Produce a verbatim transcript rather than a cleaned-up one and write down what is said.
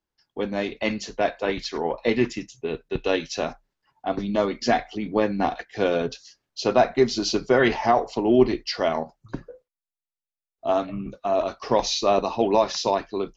when they entered that data or edited the, the data, and we know exactly when that occurred. So that gives us a very helpful audit trail um, uh, across uh, the whole life cycle of